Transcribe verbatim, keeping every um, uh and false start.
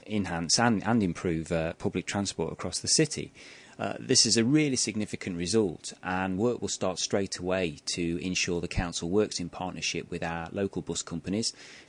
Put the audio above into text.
enhance and, and improve uh, public transport across the city. Uh, this is a really significant result, and work will start straight away to ensure the council works in partnership with our local bus companies